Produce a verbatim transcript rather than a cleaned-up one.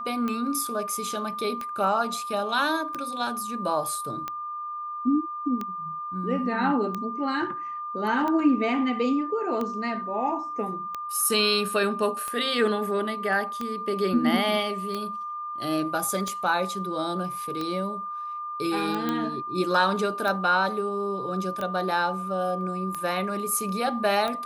península que se chama Cape Cod, que é lá para os lados de Boston. Hum, Uhum. legal, porque lá, lá o inverno é bem rigoroso, né? Boston. Sim, foi um pouco frio, não vou negar que peguei neve, é, bastante parte do ano é frio. Ah, E, e lá onde eu trabalho, onde eu trabalhava no inverno, ele seguia aberto